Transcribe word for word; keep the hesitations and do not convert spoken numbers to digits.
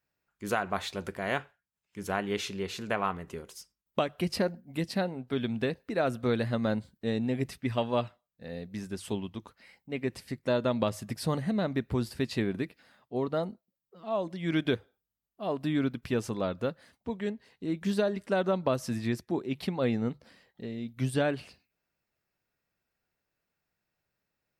Güzel başladık aya. Güzel yeşil yeşil devam ediyoruz. Bak geçen geçen bölümde biraz böyle hemen e, negatif bir hava e, biz de soluduk. Negatifliklerden bahsettik. Sonra hemen bir pozitife çevirdik. Oradan aldı yürüdü. Aldı yürüdü piyasalarda. Bugün e, güzelliklerden bahsedeceğiz. Bu Ekim ayının e, güzel